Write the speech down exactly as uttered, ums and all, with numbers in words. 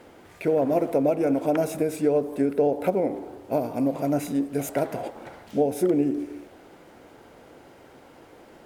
今日はマルタ・マリアの話ですよって言うと、多分あああの話ですかと、もうすぐに